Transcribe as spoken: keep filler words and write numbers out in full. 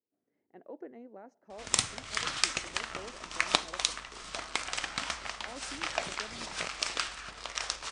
An open A last call and three other teams for both gold and bronze medal finishes. All teams are getting